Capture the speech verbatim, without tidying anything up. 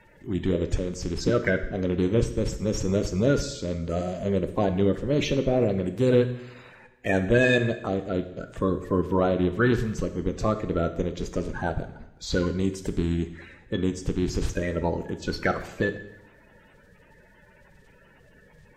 we do have a tendency to say, okay, I'm going to do this, this, and this, and this, and this, and uh, I'm going to find new information about it, I'm going to get it. And then, I, I for, for a variety of reasons, like we've been talking about, then it just doesn't happen. So it needs to be, it needs to be sustainable. It's just got to fit